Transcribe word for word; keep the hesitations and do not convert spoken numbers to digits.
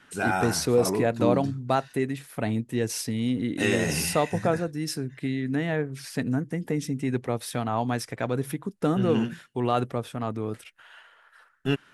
E Ah, pessoas que falou adoram tudo. bater de frente, assim, e, e é só por É. causa disso, que nem é, não tem, tem sentido profissional, mas que acaba dificultando Uhum. o, o lado profissional do outro.